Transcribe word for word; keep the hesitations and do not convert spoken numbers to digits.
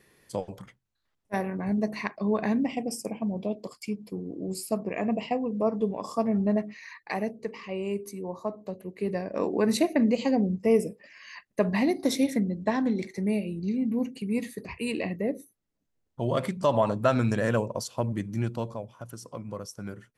صبر. فعلا عندك حق، هو أهم حاجة الصراحة موضوع التخطيط و- والصبر. أنا بحاول برضو مؤخرا إن أنا أرتب حياتي وأخطط وكده، وأنا شايفة إن دي حاجة ممتازة. طب هل أنت شايف إن الدعم الاجتماعي ليه دور كبير في تحقيق الأهداف؟ هو اكيد طبعا الدعم من العيله والاصحاب بيديني طاقه وحافز اكبر استمر.